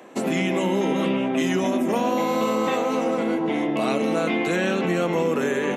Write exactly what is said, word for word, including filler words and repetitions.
Io avrò, parla del mio amore.